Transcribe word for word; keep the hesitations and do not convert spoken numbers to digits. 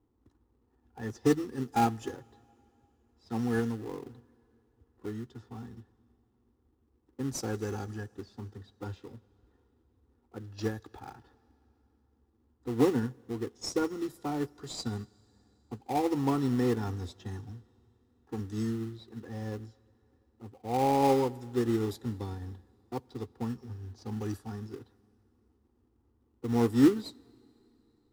I have hidden an object somewhere in the world for you to find. Inside that object is something special, a jackpot. The winner will get seventy-five percent of all the money made on this channel from views and ads of all of the videos combined up to the point when somebody finds it. The more views,